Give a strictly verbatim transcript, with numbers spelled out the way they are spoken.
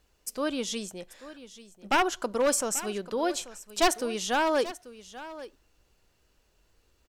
истории жизни. Бабушка бросила свою дочь, часто уезжала,